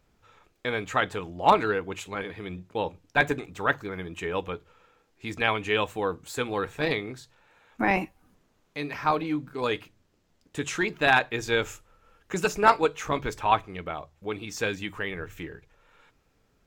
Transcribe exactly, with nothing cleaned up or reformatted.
and then tried to launder it, which landed him in, well, that didn't directly land him in jail, but he's now in jail for similar things. Right. And how do you, like, to treat that as if, because that's not what Trump is talking about when he says Ukraine interfered.